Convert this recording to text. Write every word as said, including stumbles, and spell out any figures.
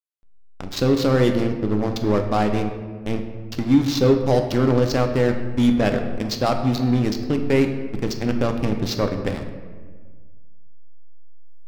I'm so sorry again for the ones who are fighting, and to you so-called journalists out there, be better, and stop using me as clickbait because N F L camp is starting bad.